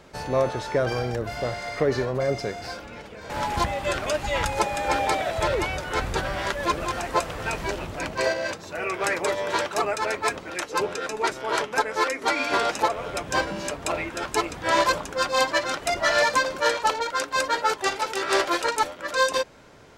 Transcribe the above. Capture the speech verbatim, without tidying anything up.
It's the largest gathering of uh, crazy romantics. Saddle my horses, I call it like that, but it's open the west one, and let us stay free. Follow the bullets, the money, the feet.